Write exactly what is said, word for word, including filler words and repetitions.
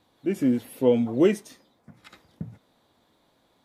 This is from waist